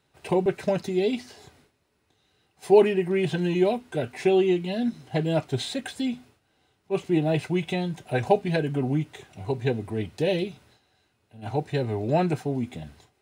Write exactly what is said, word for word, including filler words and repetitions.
October twenty-eighth, forty degrees in New York. Got chilly again, heading up to sixty. Supposed to be a nice weekend. I hope you had a good week. I hope you have a great day. And I hope you have a wonderful weekend.